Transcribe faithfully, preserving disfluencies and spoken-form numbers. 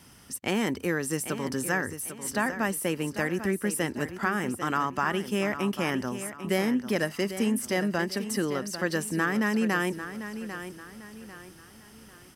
and irresistible and desserts. Irresistible Start desserts. by saving thirty-three percent with Prime on all body care and candles. Then get a fifteen-stem bunch of tulips for just nine ninety-nine.